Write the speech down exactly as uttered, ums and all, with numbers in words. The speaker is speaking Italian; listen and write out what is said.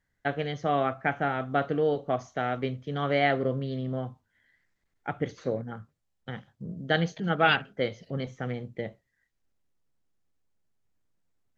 che ne so, a casa Batlló costa ventinove euro minimo a persona. Eh, da nessuna parte, onestamente.